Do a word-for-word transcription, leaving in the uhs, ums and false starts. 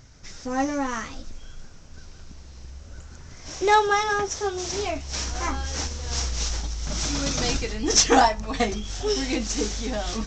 Want to ride? No, my mom's coming here. Uh, no. You wouldn't make it in the driveway. We're going to take you home.